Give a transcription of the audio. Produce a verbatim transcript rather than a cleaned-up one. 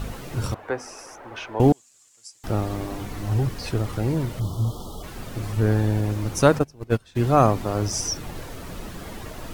לחפש משמעות, לחפש את המהות של החיים, ומצא את עצמו דרך שירה, ואז